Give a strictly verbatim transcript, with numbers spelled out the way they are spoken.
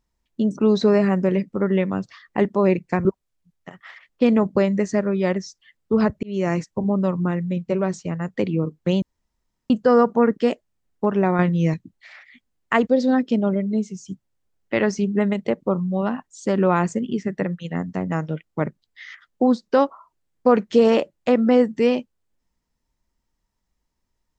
incluso dejándoles problemas al poder cambiar, que no pueden desarrollar s- sus actividades como normalmente lo hacían anteriormente. Y todo porque por la vanidad. Hay personas que no lo necesitan, pero simplemente por moda se lo hacen y se terminan dañando el cuerpo. Justo porque en vez de